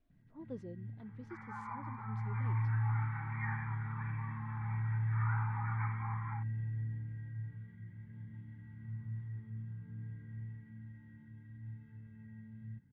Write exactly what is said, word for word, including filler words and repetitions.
Father's in, and visitors seldom come so late.